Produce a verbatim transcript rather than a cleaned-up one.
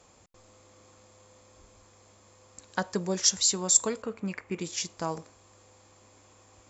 а ты больше всего сколько книг перечитал